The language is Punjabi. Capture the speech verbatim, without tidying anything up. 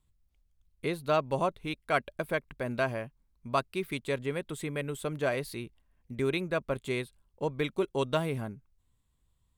ਇਸ ਦਾ ਬਹੁਤ ਹੀ ਘੱਟ ਇਫੈਕਟ ਪੈਂਦਾ ਹੈ ਬਾਕੀ ਫੀਚਰ ਜਿਵੇਂ ਤੁਸੀਂ ਮੈਨੂੰ ਸਮਝਾਏ ਸੀ ਡਿਊਰਿੰਗ ਦਾ ਪਰਚੇਜ਼ ਉਹ ਬਿਲਕੁਲ ਓਦਾਂ ਹੀ ਹਨ।